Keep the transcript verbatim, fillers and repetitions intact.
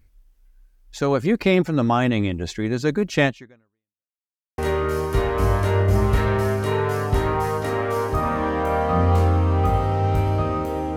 So if you came from the mining industry, there's a good chance you're going to